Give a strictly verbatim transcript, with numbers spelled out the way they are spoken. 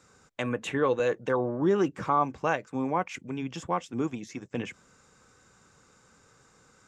and material that they're really complex. When we watch, when you just watch the movie, you see the finished